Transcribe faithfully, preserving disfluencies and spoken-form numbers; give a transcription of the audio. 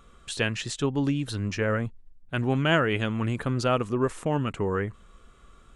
understand she still believes in Jerry, and will marry him when he comes out of the reformatory.